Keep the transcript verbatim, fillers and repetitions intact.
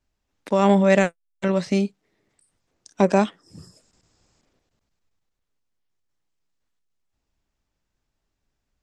podamos ver a- algo así acá.